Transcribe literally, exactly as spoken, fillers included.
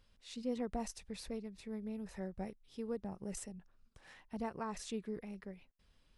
She did her best to persuade him to remain with her, but he would not listen, and at last she grew angry.